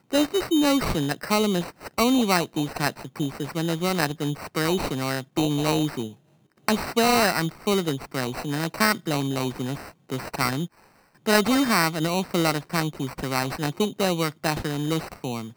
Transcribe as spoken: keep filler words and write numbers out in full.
There's this notion that columnists only write these types of pieces when they've run out of inspiration or are being lazy. I swear I'm full of inspiration and I can't blame laziness this time, but I do have an awful lot of thank yous to write and I think they'll work better in list form.